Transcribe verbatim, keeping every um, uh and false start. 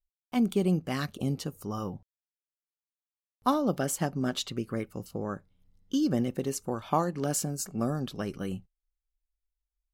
and getting back into flow. All of us have much to be grateful for, even if it is for hard lessons learned lately.